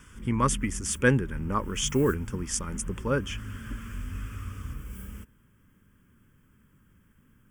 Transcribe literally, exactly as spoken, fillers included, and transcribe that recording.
He must be suspended and not restored until he signs the pledge.